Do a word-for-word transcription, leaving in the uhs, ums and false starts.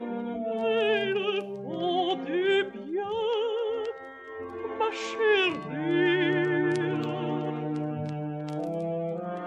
Ma chérie